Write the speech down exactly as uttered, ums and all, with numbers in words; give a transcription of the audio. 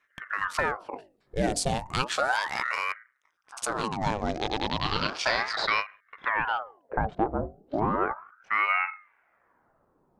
Yeah, so actually, the reason why we're